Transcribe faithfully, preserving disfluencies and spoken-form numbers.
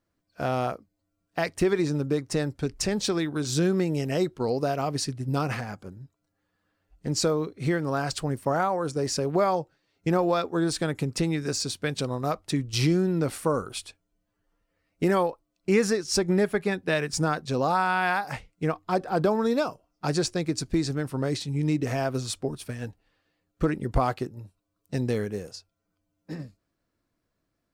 uh, activities in the Big Ten potentially resuming in April. That obviously did not happen. And so here in the last twenty-four hours, they say, well, you know what? We're just going to continue this suspension on up to June the first. You know, is it significant that it's not July? You know, I, I don't really know. I just think it's a piece of information you need to have as a sports fan. Put it in your pocket, and, and there it is.